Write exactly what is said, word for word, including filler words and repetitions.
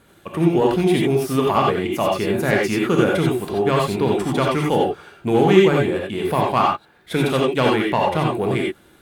中国通讯公司华为早前在捷克的政府投标行动触礁之后，挪威官员也放话，声称要为保障国内